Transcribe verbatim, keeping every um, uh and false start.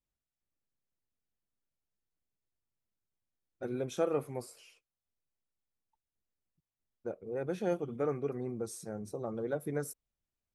اللي مشرف مصر. لا يا باشا، ياخد البالون دور مين بس؟ يعني صلى على النبي، لا في ناس.